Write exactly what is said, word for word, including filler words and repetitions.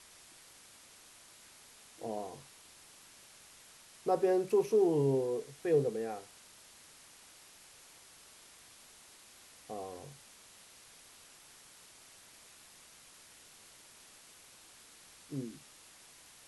哦，那边住宿费用怎么样？哦，嗯，